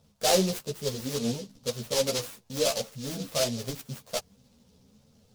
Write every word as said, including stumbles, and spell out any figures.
Keine Spezialisierung, doch ich glaube, dass ihr auf jeden Fall einen richtig